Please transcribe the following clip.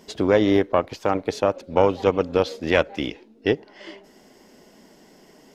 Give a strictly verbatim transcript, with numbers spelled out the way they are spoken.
हुआ ये पाकिस्तान के साथ बहुत ज़बरदस्त ज़्यादती है।